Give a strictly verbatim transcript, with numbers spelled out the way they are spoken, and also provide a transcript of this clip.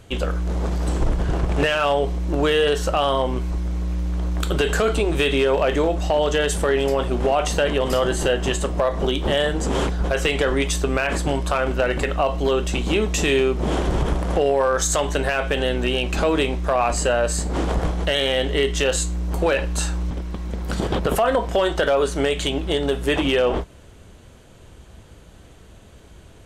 either. Now, with um, the cooking video, I do apologize for anyone who watched that. You'll notice that it just abruptly ends. I think I reached the maximum time that I can upload to YouTube, or something happened in the encoding process and it just quit. The final point that I was making in the video